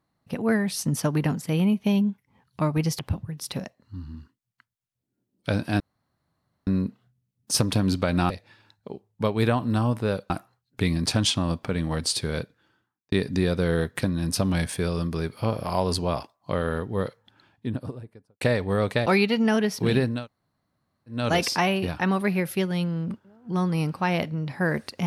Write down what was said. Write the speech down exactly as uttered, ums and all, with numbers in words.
get worse. And so we don't say anything, or we just put words to it. Mm-hmm. And, and, and sometimes by not, but we don't know that not being intentional with putting words to it, the the other can in some way feel and believe, oh, all is well, or we're, you know, like it's okay, we're okay. Or you didn't notice me. We didn't no- notice. Like I, yeah. I'm over here feeling lonely and quiet and hurt. And